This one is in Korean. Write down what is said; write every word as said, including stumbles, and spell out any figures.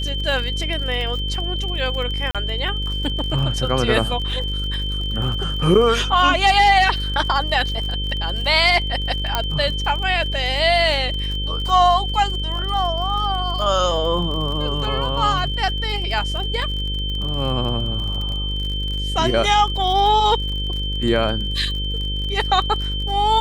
진짜 미치겠네. 어, 창문 쪽을 열고 이렇게 안 되냐? 아, 잠깐만 내가. 아, 야야야, 안돼 안돼 안돼 안돼 안돼 참아야 돼. 묶어, 꽉 눌러. 꽉 눌러봐. 안돼 안돼. 야 썼냐? 썼냐고. 미안. 야, 어.